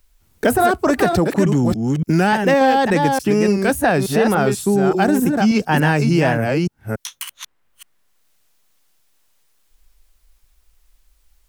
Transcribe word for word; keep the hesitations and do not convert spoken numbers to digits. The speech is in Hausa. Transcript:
Ƙasar Afirka ta Kudu na ɗaya daga cikin ƙasashe masu arziki a nahiyar.